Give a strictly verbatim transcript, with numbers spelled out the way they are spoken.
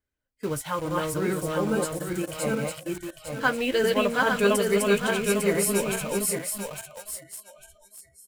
who was held hostage for almost a decade. Hamida is one of hundreds of researchers in the resource.